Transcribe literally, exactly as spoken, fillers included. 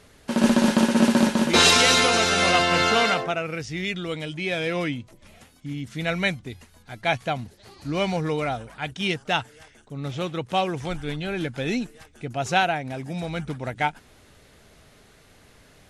Vistiéndome como las personas para recibirlo en el día de hoy. Y finalmente, acá estamos, lo hemos logrado. Aquí está con nosotros Pablo Fuentes, señores, le pedí que pasara en algún momento por acá.